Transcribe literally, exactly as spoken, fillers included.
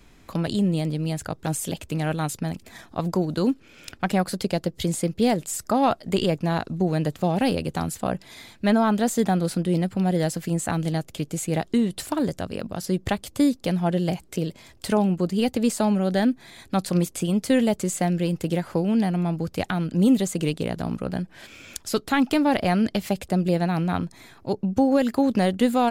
komma in i en gemenskap bland släktingar och landsmän av godo. Man kan också tycka att det principiellt ska det egna boendet vara eget ansvar. Men å andra sidan då, som du är inne på Maria, så finns anledning att kritisera utfallet av E B O. Alltså i praktiken har det lett till trångboddhet i vissa områden, något som i sin tur lett till sämre integration än om man bott i and- mindre segregerade områden. Så tanken var en, effekten blev en annan. Och Boel Godner, du var